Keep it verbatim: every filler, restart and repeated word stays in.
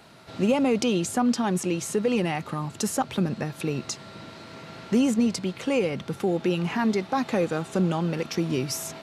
The M O D sometimes lease civilian aircraft to supplement their fleet. These need to be cleared before being handed back over for non-military use.